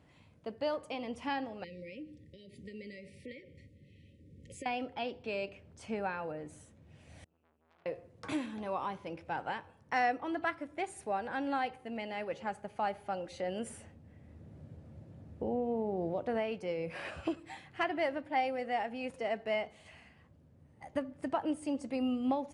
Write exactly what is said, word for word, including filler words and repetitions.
The built-in internal memory of the Minnow Flip, same eight gig, two hours. So, I know what I think about that. Um, on the back of this one, unlike the Minnow, which has the five functions, ooh, what do they do? Had a bit of a play with it, I've used it a bit. The, the buttons seem to be multi